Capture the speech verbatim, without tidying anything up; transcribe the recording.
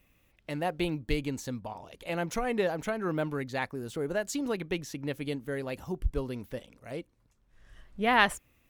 and that being big and symbolic. And I'm trying to I'm trying to remember exactly the story, but that seems like a big, significant, very like hope-building thing, right? Yes.